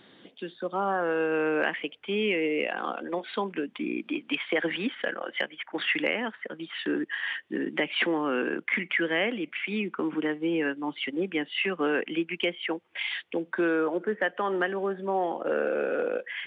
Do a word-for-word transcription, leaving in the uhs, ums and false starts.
Ce sera euh, affecté à l'ensemble des, des, des services, alors services consulaires, services euh, d'action euh, culturelle, et puis, comme vous l'avez mentionné, bien sûr, euh, l'éducation. Donc, euh, on peut s'attendre malheureusement, euh,